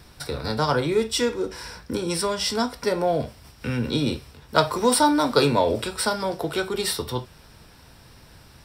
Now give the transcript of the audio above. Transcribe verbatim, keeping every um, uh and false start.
ですけどね。だから YouTube に依存しなくても、うん、いい。だから久保さんなんか今お客さんの顧客リスト取って